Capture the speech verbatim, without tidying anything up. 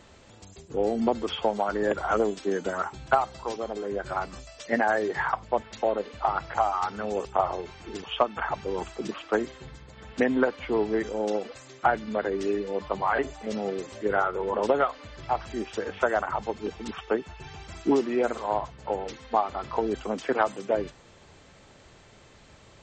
oo ummadda Soomaaliyeed cadowgeeda qaabkoodana la yaqaan in ay xabad hore ka aanan wataa uu saddex xabadood ku dhuftay nin la joogay oo ag marayay oo damcay inuu yiraahdo waradaga afkiisa isagana xabad uu ku dhuftay wiil yar oo maana kow iyo toban jir hadda day